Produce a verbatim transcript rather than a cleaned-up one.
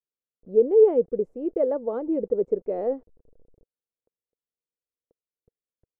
என்னையா இப்படி சீட்டெல்லாம் வாந்தி எடுத்து வச்சிருக்க?